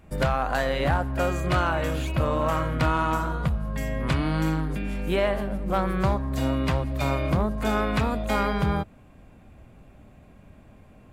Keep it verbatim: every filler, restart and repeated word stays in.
Да, а я-то знаю, что она м-м, ебанута, нута, нута, нута, нута.